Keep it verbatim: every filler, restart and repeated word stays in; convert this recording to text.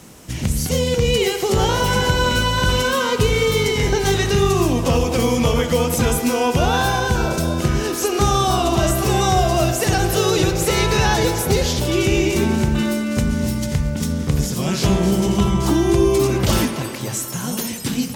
Синие флаги на виду, по утру Новый год все снова. Снова, снова все танцуют, все играют в снежки. Взвожу курки, так я стал